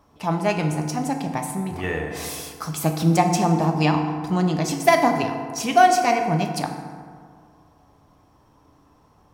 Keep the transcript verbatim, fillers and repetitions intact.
겸사겸사 참석해봤습니다. 예. 거기서 김장 체험도 하고요. 부모님과 식사도 하고요. 즐거운 시간을 보냈죠.